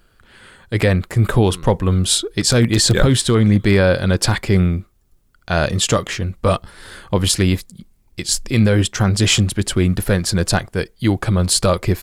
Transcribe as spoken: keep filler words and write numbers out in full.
again, can cause problems. It's it's supposed yeah. to only be a, an attacking uh, instruction, but obviously if it's in those transitions between defense and attack that you'll come unstuck if